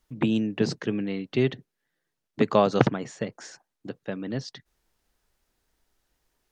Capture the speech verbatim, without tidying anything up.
been discriminated because of my sex? The feminist.